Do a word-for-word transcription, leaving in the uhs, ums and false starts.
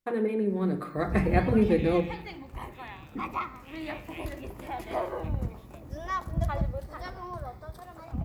Kind of made me want to cry. I don't even know. 탈색 못할 거야. 맞아. 우리 옆에 여기 있어야 돼. 누나 근데 그 부작용을 어떤 사람한테